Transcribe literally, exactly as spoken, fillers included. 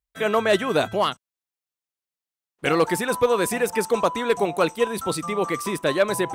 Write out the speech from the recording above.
no me ayuda. Pero lo que sí les puedo decir es que es compatible con cualquier dispositivo que exista, llámese